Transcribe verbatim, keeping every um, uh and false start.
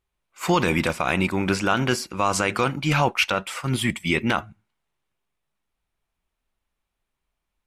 Vor der Wiedervereinigung des Landes war Saigon die Hauptstadt von Südvietnam.